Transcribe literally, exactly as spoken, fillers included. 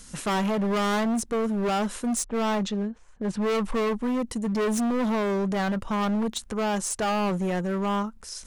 If I had rhymes both rough and stridulous, as were appropriate to the dismal hole down upon which thrust all the other rocks,